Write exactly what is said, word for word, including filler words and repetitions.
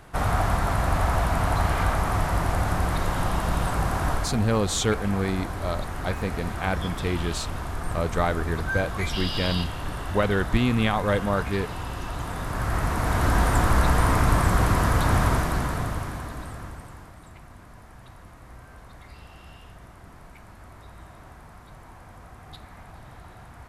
Dixon Hill is certainly, uh, I think, an advantageous uh, driver here to bet this weekend, whether it be in the outright market.